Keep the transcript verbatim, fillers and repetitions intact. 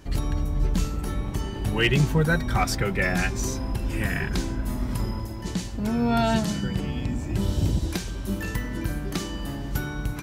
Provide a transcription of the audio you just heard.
Waiting for that Costco gas. Yeah. Wow. Crazy.